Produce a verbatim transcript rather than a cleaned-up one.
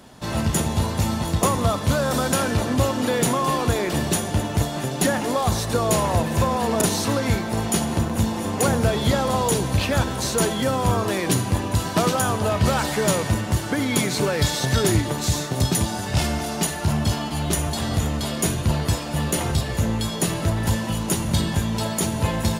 On a permanent Monday morning, get lost or fall asleep when the yellow cats are yawning around the back of Beasley Street.